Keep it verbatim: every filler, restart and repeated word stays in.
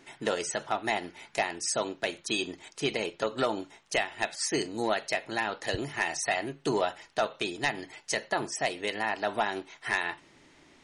โดยเฉพาะแม่นการส่งไปจีนที่ได้ตกลงจะรับซื้องัวจากลาวถึง ห้าแสน ตัวต่อปีนั้นจะต้องใช้เวลาระหว่างหา